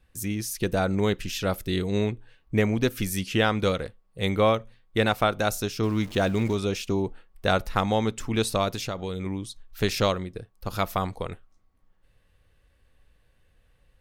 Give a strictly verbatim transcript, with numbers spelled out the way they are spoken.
زیست که در نوع پیشرفته اون نمود فیزیکی هم داره. انگار یه نفر دستش رو روی گلوم گذاشته و در تمام طول ساعت شبانه روز فشار میده تا خفم کنه.